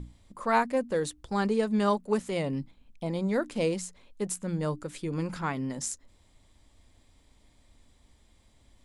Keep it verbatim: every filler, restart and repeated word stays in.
Crack it, there's plenty of milk within, and in your case, it's the milk of human kindness.